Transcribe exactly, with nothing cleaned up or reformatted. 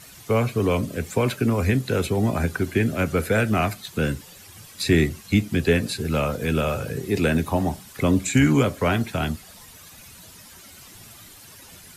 spørgsmål om, at folk skal nå at hente deres unger og have købt ind, og have været færdig med aftensmaden til Hit med Dans, eller, eller et eller andet kommer. klokken tyve er primetime.